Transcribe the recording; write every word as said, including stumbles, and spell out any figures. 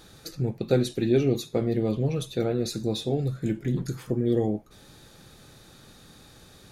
Мы пытались придерживаться по мере возможности ранее согласованных или принятых формулировок.